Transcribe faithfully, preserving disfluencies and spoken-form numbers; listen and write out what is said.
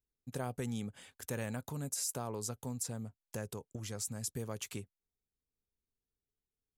Trápením, které nakonec stálo za koncem této úžasné zpěvačky.